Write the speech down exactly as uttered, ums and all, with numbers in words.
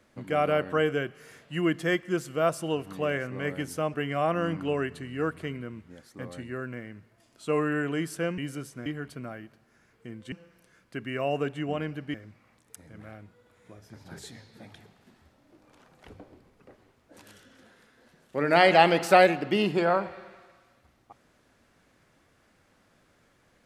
God, I pray that you would take this vessel of clay yes, and Lord. make it some bring honor and glory to your kingdom yes, and to your name. So we release him in Jesus' name here tonight in Jesus, to be all that you want him to be. Amen. Amen. Bless you. Thank you. Well, tonight I'm excited to be here.